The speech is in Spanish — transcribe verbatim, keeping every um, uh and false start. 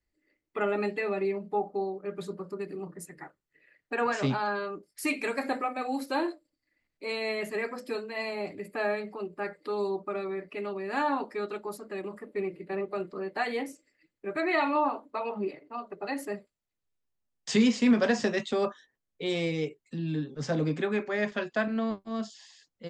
probablemente varíe un poco el presupuesto que tenemos que sacar. Pero bueno, sí, uh, sí creo que este plan me gusta. Eh, sería cuestión de, de estar en contacto para ver qué novedad o qué otra cosa tenemos que planificar en cuanto a detalles. Creo que digamos, vamos bien, ¿no? ¿Te parece? sí, sí, me parece. De hecho, eh, l- o sea, lo que creo que puede faltarnos, eh,